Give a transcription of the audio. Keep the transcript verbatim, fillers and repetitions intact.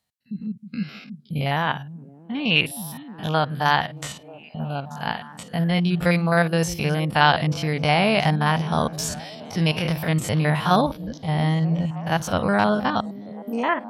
Yeah. Nice. I love that. I love that. And then you bring more of those feelings out into your day, and that helps to make a difference in your health. And that's what we're all about. Yeah.